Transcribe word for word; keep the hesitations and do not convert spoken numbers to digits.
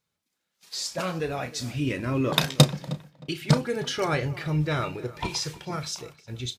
Standard item here. Now look, if you're going to try and come down with a piece of plastic and just